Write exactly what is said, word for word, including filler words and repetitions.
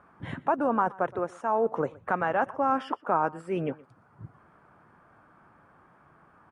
Padomāt par to saukli, kamēr atklāšu kādu ziņu.